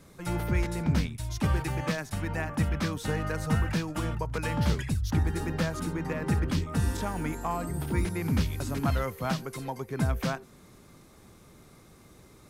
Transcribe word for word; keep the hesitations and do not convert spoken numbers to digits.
Are you feeling me? Skip it, that, skip it, that, dip it, do say that's how we do it, bubbling true. Skip it, that, skip it, that, dip it, tell me, are you feeling me? As a matter of fact, we come up, we can have fat.